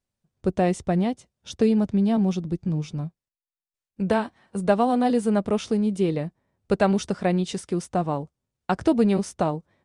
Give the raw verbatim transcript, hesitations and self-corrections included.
Пытаясь понять, что им от меня может быть нужно. Да, сдавал анализы на прошлой неделе, потому что хронически уставал. А кто бы не устал,